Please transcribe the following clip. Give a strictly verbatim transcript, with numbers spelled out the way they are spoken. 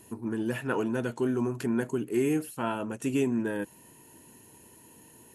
من اللي احنا قلناه ده كله ممكن ناكل ايه؟ فما تيجي